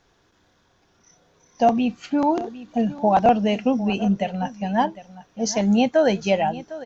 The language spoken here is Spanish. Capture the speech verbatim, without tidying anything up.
Toby Flood, el jugador de rugby internacional, es el nieto de Gerald.